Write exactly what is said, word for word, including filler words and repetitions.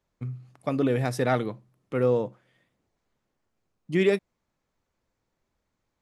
cuando le ves hacer algo. Pero yo diría